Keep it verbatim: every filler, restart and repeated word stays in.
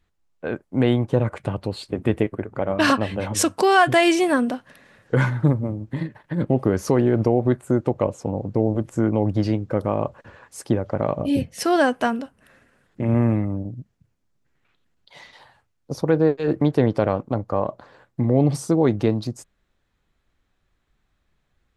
えメインキャラクターとして出てくるからあ、なんだよね。そこは大事なんだ。僕、そういう動物とか、その動物の擬人化が好きだから、え、そうだったんだ。うん。それで見てみたら、なんか、ものすごい現実